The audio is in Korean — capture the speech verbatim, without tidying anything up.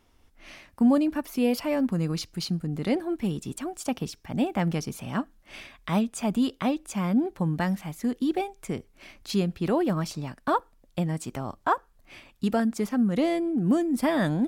굿모닝 팝스에 사연 보내고 싶으신 분들은 홈페이지 청취자 게시판에 남겨주세요. 알차디 알찬 본방사수 이벤트 지엠피로 영어 실력 업, 에너지도 업. 이번 주 선물은 문상